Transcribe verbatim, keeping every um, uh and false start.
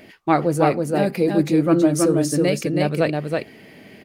Mark was like, was like, okay, okay would you run around silver and naked? And I was like, I was like,